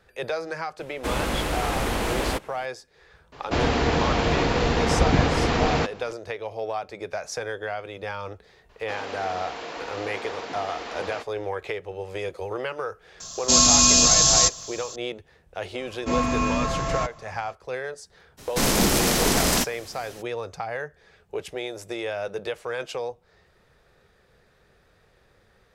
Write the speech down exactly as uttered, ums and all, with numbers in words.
It doesn't have to be much. Uh, no surprise on a vehicle this size. Uh, it doesn't take a whole lot to get that center of gravity down and uh, make it uh, a definitely more capable vehicle. Remember, when we're talking ride height, we don't need a hugely lifted monster truck to have clearance. Both of these vehicles have the same size wheel and tire, which means the uh, the differential